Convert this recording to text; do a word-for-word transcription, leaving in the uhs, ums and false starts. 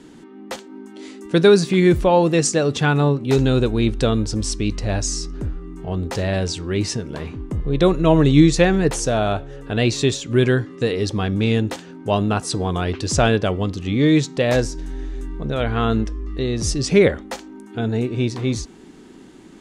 For those of you who follow this little channel, you'll know that we've done some speed tests on Dez recently. We don't normally use him. It's uh, an Asus router that is my main one. That's the one I decided I wanted to use. Dez, on the other hand, is is here, and he, he's he's